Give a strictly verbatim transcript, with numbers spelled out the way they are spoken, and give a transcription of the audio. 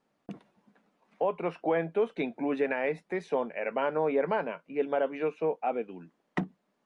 Otros cuentos que incluyen a este son "Hermano y hermana" y "El maravilloso abedul".